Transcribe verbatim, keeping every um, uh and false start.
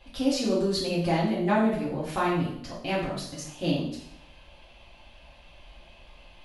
In case you will lose me again, and none of you will find me till Ambrose is hanged.